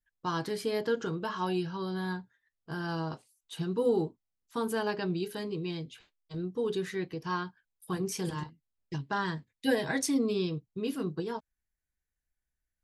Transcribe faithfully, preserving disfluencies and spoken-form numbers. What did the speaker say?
把这些都准备好以后呢，呃，全部放在那个米粉里面，全部就是给它混起来搅拌。对，而且你米粉不要。